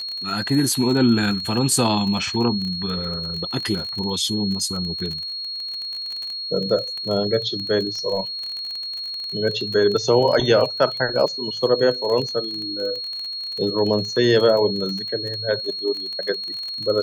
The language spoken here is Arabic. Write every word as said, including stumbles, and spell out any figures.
ما اكيد اسمه ايه ده، ال- فرنسا مشهوره ب- باكله كرواسون مثلا وكده. تصدق ما جاتش في بالي الصراحة. ما جاتش في بالي، بس هو أي أكتر حاجة أصلا مشهورة بيها فرنسا ال- الرومانسية بقى، والمزيكا اللي هي الهادية دي والحاجات دي. بلد